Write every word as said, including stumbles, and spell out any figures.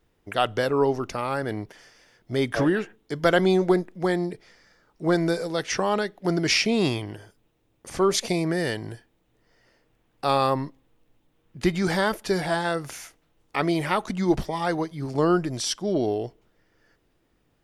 got better over time and made careers. But I mean, when when when the electronic, when the machine first came in, um, did you have to have? I mean, how could you apply what you learned in school